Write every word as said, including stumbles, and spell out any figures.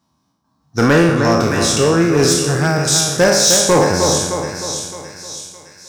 The main part of the story is perhaps best spoken